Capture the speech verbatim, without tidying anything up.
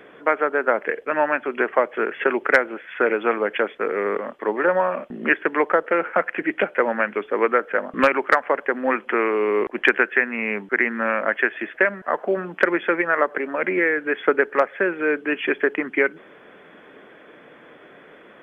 Baza de date. În momentul de față se lucrează să se rezolve această uh, problemă. Este blocată activitatea în momentul ăsta, vă dați seama. Noi lucram foarte mult uh, cu cetățenii prin uh, acest sistem. Acum trebuie să vină la primărie, deci să deplaseze, deci este timp pierdut.